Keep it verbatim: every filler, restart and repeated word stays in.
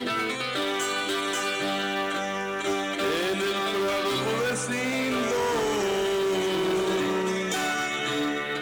en el prado florecido.